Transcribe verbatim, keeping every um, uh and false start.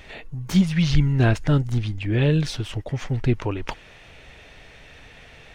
dix-huit gymnastes individuels se sont confrontés pour les